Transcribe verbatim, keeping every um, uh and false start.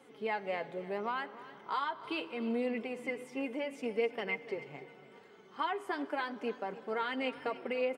किया गया दुर्व्यवहार आपकी इम्यूनिटी से सीधे सीधे कनेक्टेड है। हर संक्रांति पर पुराने कपड़े,